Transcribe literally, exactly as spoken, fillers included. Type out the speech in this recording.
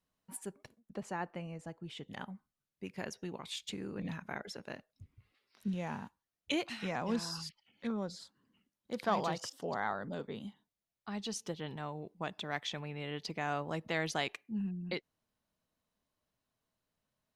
the, the sad thing is, like, we should know because we watched two and a half hours of it. Yeah. It, yeah, it was, yeah. it was, it felt I like just, a four hour movie. I just didn't know what direction we needed to go. Like, there's like, mm-hmm. it,